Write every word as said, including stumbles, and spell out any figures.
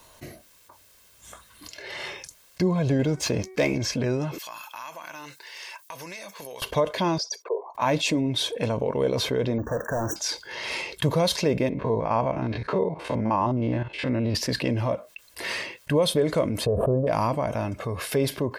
Du har lyttet til dagens leder fra Arbejderen. Abonner på vores podcast på iTunes, eller hvor du ellers hører dine podcasts. Du kan også klikke ind på arbejderen punktum d k for meget mere journalistisk indhold. Du er også velkommen til at følge Arbejderen på Facebook,